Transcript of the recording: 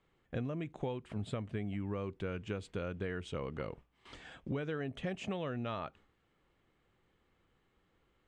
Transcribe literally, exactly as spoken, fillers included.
And let me quote from something you wrote uh, just a day or so ago. Whether intentional or not,